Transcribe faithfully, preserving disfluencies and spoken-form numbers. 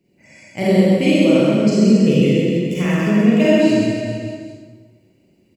And a big welcome to new patron, Catherine Magosi.